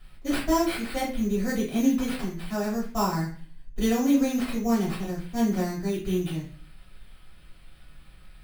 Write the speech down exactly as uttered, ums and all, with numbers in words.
This bell, she said, can be heard at any distance, however far, but it only rings to warn us that our friends are in great danger.